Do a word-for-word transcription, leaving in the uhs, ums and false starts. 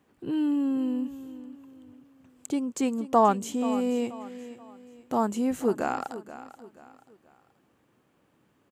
อืมจริงๆตอนที่ตอนที่ฝึกอะ